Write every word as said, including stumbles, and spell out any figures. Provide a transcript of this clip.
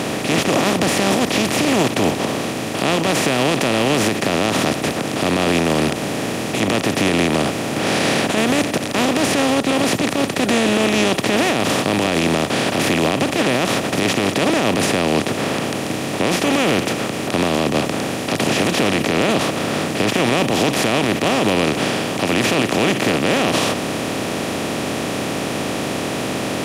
כי יש לו ארבע שערות שהצילו אותו. ארבע שערות על הראש זה קרחת, אמר ינון. קיבטתי אל אמא. האמת, ארבע שערות לא מספיקות כדי לא להיות קרח, אמרה אמא. אפילו אבא קרח, יש לו יותר מארבע שערות. מה זאת אומרת? אמר אבא. את חושבת שאני קרח? יש לי אומנם פחות שיער מפעם, אבל, אבל אי אפשר לקרוא לי קרח.